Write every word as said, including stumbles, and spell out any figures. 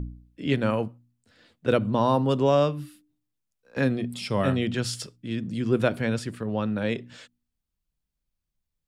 you know, that a mom would love. And sure. and you just, you, you live that fantasy for one night.